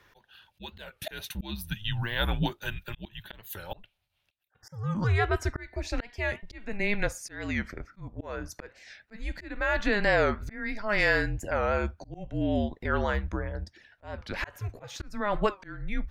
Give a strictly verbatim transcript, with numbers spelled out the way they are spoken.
what that test was that you ran and what and, and what you kind of found? Absolutely, yeah, that's a great question. I can't give the name necessarily of, of who it was, but but you could imagine a very high-end uh, global airline brand uh, had some questions around what their new